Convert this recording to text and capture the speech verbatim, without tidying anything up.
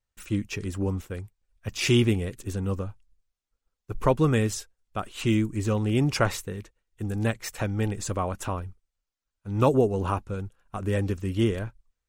future is one thing, achieving it is another. The problem is that Hugh is only interested in the next ten minutes of our time, and not what will happen at the end of the year,